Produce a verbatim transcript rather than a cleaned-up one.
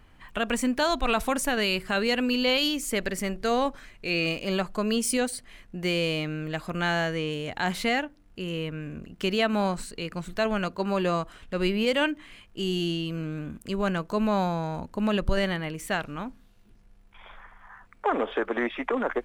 Representado por la fuerza de Javier Milei, se presentó eh, en los comicios de la jornada de ayer. Eh, queríamos eh, consultar, bueno, cómo lo, lo vivieron y, y bueno, cómo, cómo lo pueden analizar, ¿no? Bueno, se plebiscitó una,